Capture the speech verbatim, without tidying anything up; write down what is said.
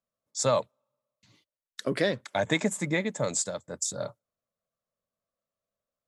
So, okay. I think it's the Gigaton stuff that's uh,